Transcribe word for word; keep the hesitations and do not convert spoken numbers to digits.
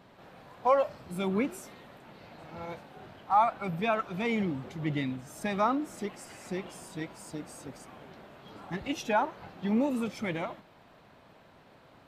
All the widths uh, are a value to begin. seven, six, six, six, six, six. And each turn, you move the trader